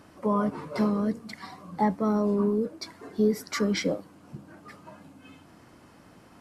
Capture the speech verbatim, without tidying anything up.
Both thought about his treasure.